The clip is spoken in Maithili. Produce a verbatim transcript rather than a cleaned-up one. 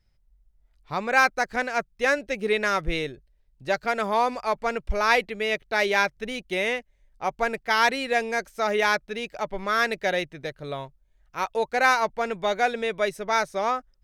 हमरा तखन अत्यन्त घृणा भेल जखन हम अपन फ्लाइटमे एकटा यात्रीकेँ अपन कारी रङ्गक सहयात्रीक अपमान करैत देखलहुँ आ ओकरा अपन बगलमे बैसबासँ